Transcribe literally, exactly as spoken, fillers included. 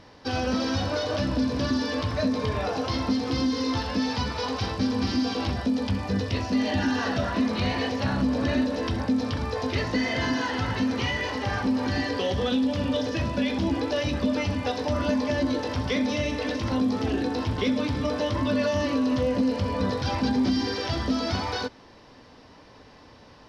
Todo el mundo se pregunta y comenta por la calle que me ha hecho esa mujer, que voy flotando en el aire.